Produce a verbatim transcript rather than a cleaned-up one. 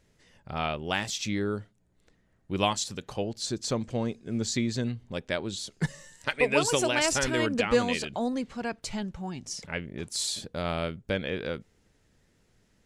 Uh, last year, we lost to the Colts at some point in the season. Like, that was – I mean, that was the, the last, last time, time they were the dominated. The Bills only put up ten points. I, it's uh, been a,